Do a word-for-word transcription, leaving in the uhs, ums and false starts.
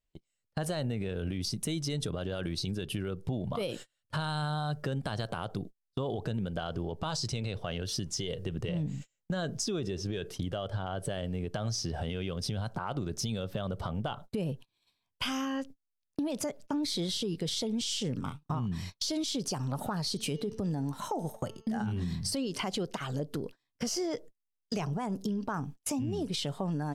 他在那个旅行这一间酒吧就叫旅行者俱乐部嘛，对，他跟大家打赌，说我跟你们打赌，我八十天可以环游世界，对不对？嗯、那志伟姐是不是有提到他在那个当时很有勇气，因为他打赌的金额非常的庞大？对，他因为在当时是一个绅士嘛，哦嗯、绅士讲的话是绝对不能后悔的，嗯、所以他就打了赌。可是两万英镑在那个时候呢，